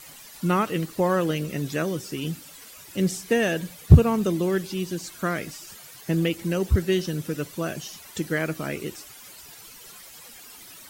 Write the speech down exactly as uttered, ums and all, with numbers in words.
not in quarreling and jealousy. Instead, put on the Lord Jesus Christ and make no provision for the flesh to gratify its